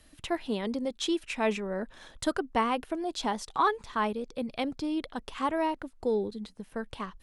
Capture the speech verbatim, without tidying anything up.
her hand, and the chief treasurer took a bag from the chest, untied it, and emptied a cataract of gold into the fur cap.